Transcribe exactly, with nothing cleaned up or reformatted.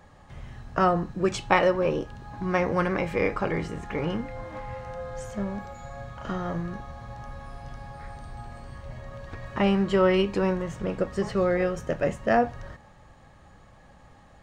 Um, which, by the way, my one of my favorite colors is green. So, um, I enjoy doing this makeup tutorial step by step.